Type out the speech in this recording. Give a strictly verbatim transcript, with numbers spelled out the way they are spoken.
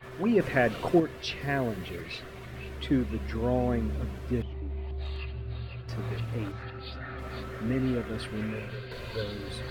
We have had court challenges to the drawing of Disney to the eight. Many of us remember those